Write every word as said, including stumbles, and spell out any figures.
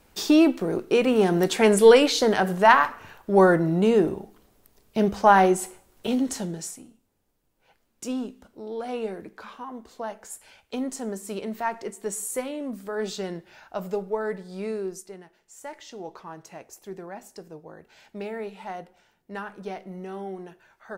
Hebrew idiom, the translation of that word new, implies intimacy. Deep, layered, complex intimacy. In fact, it's the same version of the word used in a sexual context through the rest of the word. Mary had not yet known her